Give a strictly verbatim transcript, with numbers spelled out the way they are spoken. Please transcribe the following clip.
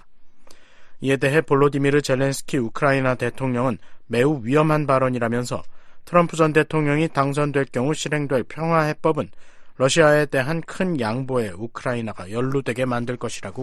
이에 대해 볼로디미르 젤렌스키 우크라이나 대통령은 매우 위험한 발언이라면서 트럼프 전 대통령이 당선될 경우 실행될 평화해법은 러시아에 대한 큰 양보에 우크라이나가 연루되게 만들 것이라고